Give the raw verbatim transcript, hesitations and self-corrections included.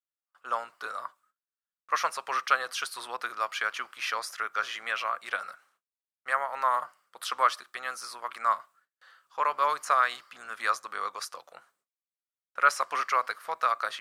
Leontyna, prosząc o pożyczenie trzysta złotych dla przyjaciółki siostry Kazimierza Ireny. Miała ona potrzebować tych pieniędzy z uwagi na chorobę ojca i pilny wyjazd do Białegostoku. Teresa pożyczyła tę kwotę, a Kazimierz